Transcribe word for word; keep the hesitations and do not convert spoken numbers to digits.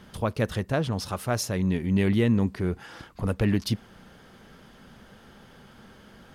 trois quatre étages. Là, on sera face à une, une éolienne donc, euh, qu'on appelle le type